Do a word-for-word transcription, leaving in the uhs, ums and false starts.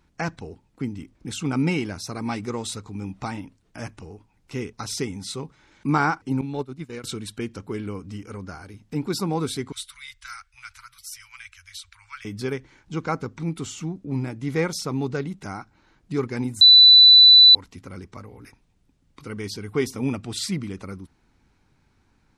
apple, quindi nessuna mela sarà mai grossa come un pineapple, che ha senso, ma in un modo diverso rispetto a quello di Rodari. E in questo modo si è costruita una traduzione che adesso provo a leggere, giocata appunto su una diversa modalità di organizzare i rapporti tra le parole. Potrebbe essere questa una possibile traduzione.